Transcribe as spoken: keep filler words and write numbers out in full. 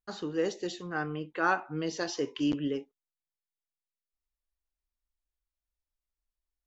sud-est és una mica més assequible.